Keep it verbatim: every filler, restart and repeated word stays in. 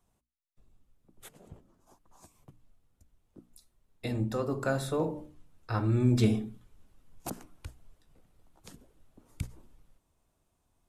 En todo caso, a M. Y.